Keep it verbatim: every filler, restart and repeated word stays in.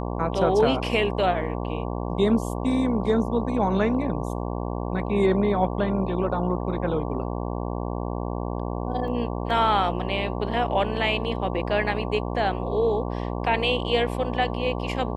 তো আচ্ছা আচ্ছা। ওই খেলতো আর কি। গেমস কি? গেমস বলতে কি অনলাইন গেমস নাকি এমনি অফলাইন যেগুলো ডাউনলোড করে খেলে ওইগুলো? আহ, না, মানে বোধহয় অনলাইনই হবে, কারণ আমি দেখতাম ও কানে ইয়ারফোন লাগিয়ে কি সব